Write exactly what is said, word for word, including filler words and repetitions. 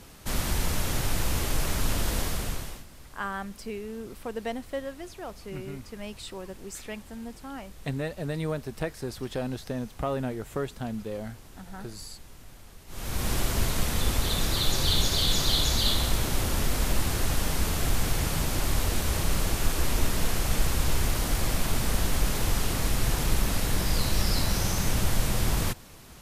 Um, to for the benefit of Israel, to mm-hmm. to make sure that we strengthen the tie. And then and then you went to Texas, which I understand it's probably not your first time there, because. Uh-huh.